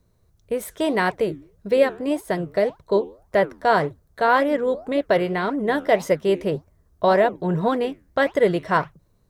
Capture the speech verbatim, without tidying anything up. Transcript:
इसके नाते, वे अपने संकल्प को, तत्काल, कार्य रूप में परिणाम न कर सके थे, और अब उन्होंने, पत्र लिखा